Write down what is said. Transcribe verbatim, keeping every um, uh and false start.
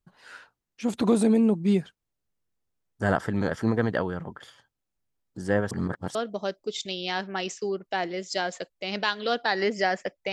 شفت جزء منه كبير. لا لا، فيلم فيلم جامد قوي يا راجل. ازاي بس؟ और बहुत कुछ नहीं है, आप मैसूर पैलेस जा सकते हैं, बैंगलोर पैलेस जा सकते हैं.